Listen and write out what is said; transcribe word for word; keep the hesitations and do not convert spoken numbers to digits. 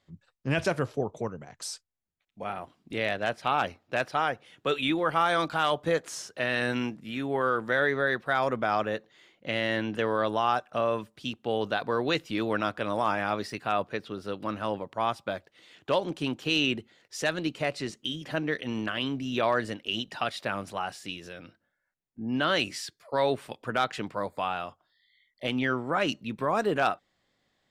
And that's after four quarterbacks. Wow. Yeah, that's high. That's high. But you were high on Kyle Pitts, and you were very, very proud about it. And there were a lot of people that were with you. We're not going to lie. Obviously, Kyle Pitts was a one hell of a prospect. Dalton Kincaid, seventy catches, eight hundred ninety yards, and eight touchdowns last season. Nice pro production profile. And you're right. You brought it up.